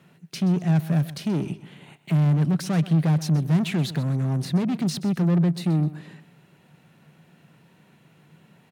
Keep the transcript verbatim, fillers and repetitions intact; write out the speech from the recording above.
T F F T. And it looks like you got some adventures going on. So maybe you can speak a little bit to